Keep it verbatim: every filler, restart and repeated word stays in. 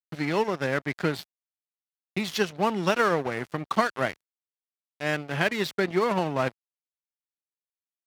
Viola there because he's just one letter away from Cartwright. And how do you spend your whole life